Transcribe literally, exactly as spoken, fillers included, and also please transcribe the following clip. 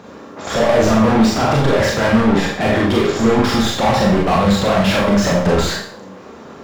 For example, we started to experiment with aggregate flow through stores and department store and shopping centers.